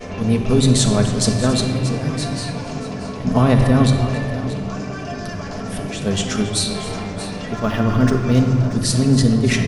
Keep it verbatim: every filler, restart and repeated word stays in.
when the opposing side has a thousand laser axes, and I a thousand. Finish those troops. If I have a hundred men with slings in addition,